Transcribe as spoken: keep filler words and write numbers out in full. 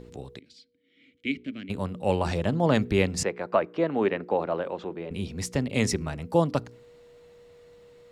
vuotias. Tehtäväni on olla heidän molempien sekä kaikkien muiden kohdalle osuvien ihmisten ensimmäinen kontakti